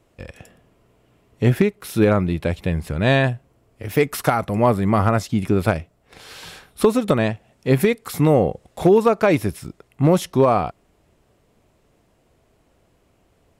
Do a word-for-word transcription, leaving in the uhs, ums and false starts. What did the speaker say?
エフエックス 選んでいただきたいんですよね。エフエックス かと思わずに、まあ話聞いてください。そうするとね、エフエックス の口座開設、もしくは